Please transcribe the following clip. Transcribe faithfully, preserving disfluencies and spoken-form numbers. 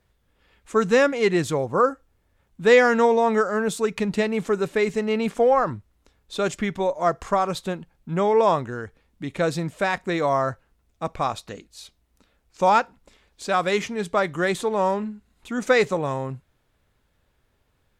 For them it is over. They are no longer earnestly contending for the faith in any form. Such people are Protestant no longer, because in fact they are apostates. Thought: salvation is by grace alone, through faith alone,